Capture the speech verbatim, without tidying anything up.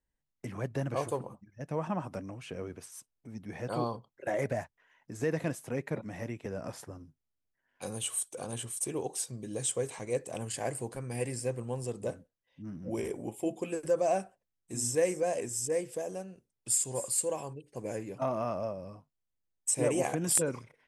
الواد ده انا اه بشوف له طبعا. فيديوهات، هو احنا ما حضرناهوش قوي بس فيديوهاته اه مرعبه. ازاي ده كان سترايكر مهاري كده اصلا؟ انا شفت انا شفت له اقسم بالله شويه حاجات، انا مش عارف هو كان مهاري ازاي بالمنظر م- ده. م- و- وفوق كل ده بقى، م. ازاي بقى ازاي فعلا السرعه السرعه مش اه طبيعيه. اه اه اه. لا سريع س- وفينشر.